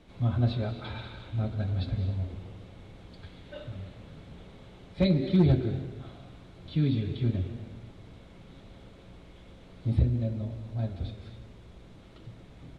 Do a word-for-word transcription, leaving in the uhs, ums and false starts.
まあ、話が長くなりましたけども、せんきゅうひゃくきゅうじゅうきゅうねん、にせんねんの前の年です。